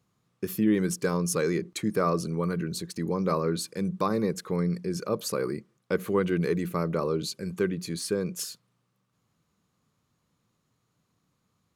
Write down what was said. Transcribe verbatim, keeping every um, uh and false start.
Ethereum is down slightly at two thousand one hundred sixty-one dollars, and Binance Coin is up slightly at four hundred eighty-five dollars and thirty-two cents.